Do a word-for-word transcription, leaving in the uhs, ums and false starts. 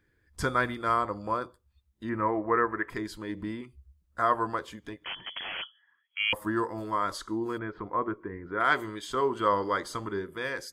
ten ninety-nine a month, you know, whatever the case may be, however much you think for your online schooling and some other things. And I haven't even showed y'all like some of the advanced